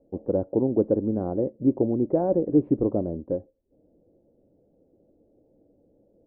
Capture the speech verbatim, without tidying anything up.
oltre a qualunque terminale, di comunicare reciprocamente.